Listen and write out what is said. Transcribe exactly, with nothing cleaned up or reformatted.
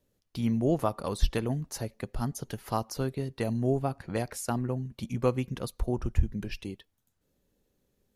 Die Mowag-Ausstellung zeigt gepanzerte Fahrzeuge der Mowag-Werkssammlung, die überwiegend aus Prototypen besteht.